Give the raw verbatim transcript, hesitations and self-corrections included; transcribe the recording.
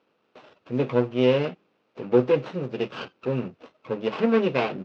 근데 거기에 못된 친구들이 가끔 거기 할머니가